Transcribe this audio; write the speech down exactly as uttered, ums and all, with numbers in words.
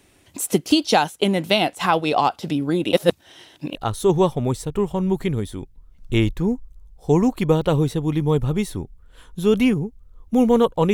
It's to teach us in advance how we ought to be reading. আসোহোৱা সমস্যাটোৰ সন্মুখীন হৈছো। এইটো সৰু কিবা এটা হৈছে বুলি মই ভাবিছো, যদিও মোৰ মনত